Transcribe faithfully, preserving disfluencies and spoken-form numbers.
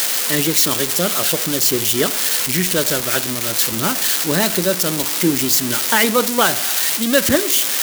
انجكسيون ريكتال فوق السيرجيه جوج ثلاثه اربعه مرات في النهار، وهكذا تنقيو جسمنا. عباد الله اللي ما فهمش